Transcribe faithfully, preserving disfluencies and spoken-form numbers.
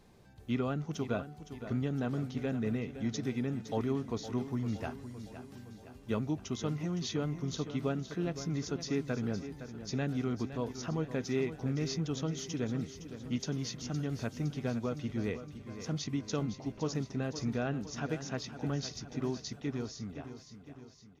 이러한 호조가 금년 남은 기간 내내 유지되기는 어려울 것으로 보입니다. 영국 조선 해운시황 분석기관 클락슨 리서치에 따르면 지난 일월부터 삼월까지의 국내 신조선 수주량은 이천이십삼 년 같은 기간과 비교해 삼십이 점 구 퍼센트나 증가한 사백사십구만 씨지티로 집계되었습니다.